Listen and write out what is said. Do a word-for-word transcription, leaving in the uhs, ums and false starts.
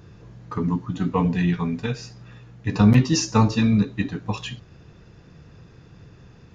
comme beaucoup de bandeirantes, est un métis d'indienne et de portugais.